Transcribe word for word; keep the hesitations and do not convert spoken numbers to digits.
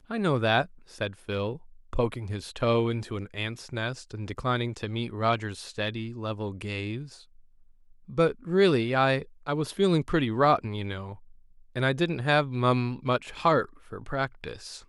I know that, said Phil, poking his toe into an ant's nest and declining to meet Roger's steady, level gaze. But really, I, I was feeling pretty rotten, you know, and I didn't have mum much heart for practice.